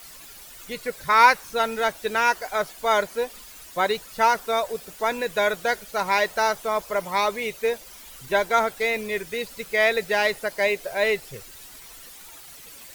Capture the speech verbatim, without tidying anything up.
किछु खास संरचनाक स्पर्श परीक्षासँ उत्पन्न दर्दक सहायतासँ प्रभावित जगहकेँ निर्दिष्ट कयल जाय सकैत अछि।